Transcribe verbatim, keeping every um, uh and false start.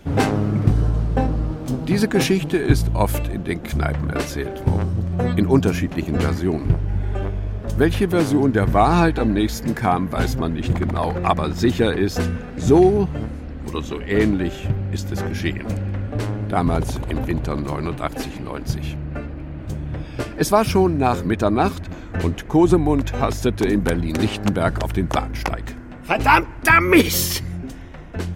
Diese Geschichte ist oft in den Kneipen erzählt worden, in unterschiedlichen Versionen. Welche Version der Wahrheit am nächsten kam, weiß man nicht genau, aber sicher ist, so oder so ähnlich ist es geschehen. Damals im Winter neunundachtzig neunzig. Es war schon nach Mitternacht und Kosemund hastete in Berlin-Lichtenberg auf den Bahnsteig. Verdammter Mist!